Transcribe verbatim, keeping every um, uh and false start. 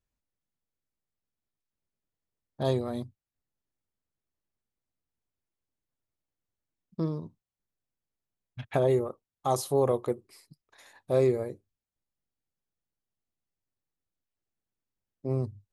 ايوه ايوه. مم. ايوه عصفورة وكده. ايوه ايوه. مم.